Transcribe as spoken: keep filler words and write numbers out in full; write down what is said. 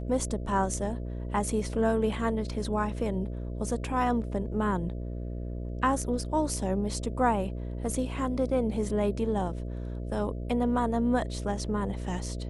Mister Palliser, as he slowly handed his wife in, was a triumphant man, as was also Mister Grey, as he handed in his lady love, though in a manner much less manifest.